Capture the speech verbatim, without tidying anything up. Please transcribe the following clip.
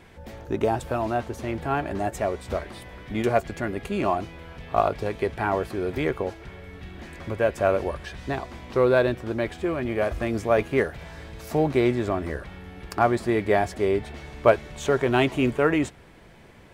the gas pedal and that at the same time, and that's how it starts. You do have to turn the key on uh, to get power through the vehicle, but that's how that works. Now, throw that into the mix too, and you got things like here, full gauges on here. Obviously a gas gauge, but circa nineteen thirties,